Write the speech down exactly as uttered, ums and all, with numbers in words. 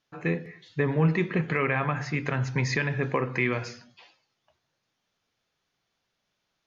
de múltiples programas y transmisiones deportivas.